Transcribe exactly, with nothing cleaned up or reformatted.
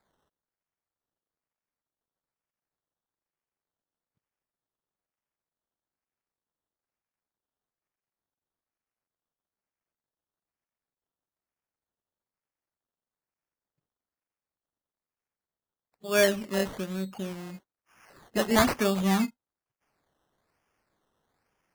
Ouais, ouais, c'est vrai que... Maintenant, je te reviens.